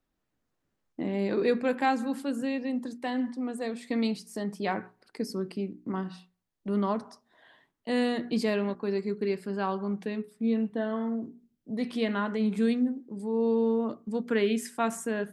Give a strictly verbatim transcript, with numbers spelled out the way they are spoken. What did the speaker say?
É, eu, eu, por acaso vou fazer entretanto, mas é os caminhos de Santiago, porque eu sou aqui mais do norte, eh, e já era uma coisa que eu queria fazer há algum tempo, e então daqui a nada, em junho, vou, vou para isso, faço a